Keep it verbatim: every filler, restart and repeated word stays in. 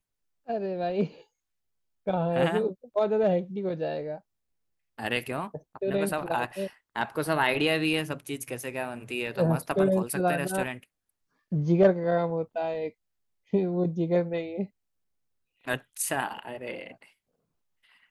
अरे भाई, कहाँ है है? तू? बहुत ज्यादा हेक्टिक हो जाएगा। अरे क्यों? अपने को रेस्टोरेंट सब आ, चलाने, आपको सब आइडिया भी है सब चीज कैसे क्या बनती है, तो मस्त अपन रेस्टोरेंट खोल सकते हैं चलाना रेस्टोरेंट। जिगर का काम होता है एक। वो जिगर नहीं है। अच्छा। अरे